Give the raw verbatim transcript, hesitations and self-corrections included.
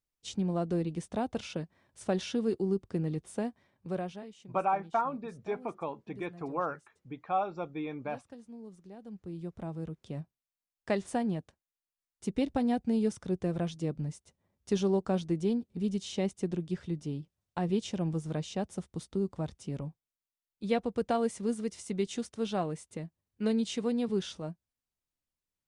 немолодой регистраторши с фальшивой улыбкой на лице, выражающим бесконечную усталость. Я скользнула взглядом по ее правой руке. Кольца нет. Теперь понятна ее скрытая враждебность. Тяжело каждый день видеть счастье других людей, а вечером возвращаться в пустую квартиру. Я попыталась вызвать в себе чувство жалости, но ничего не вышло.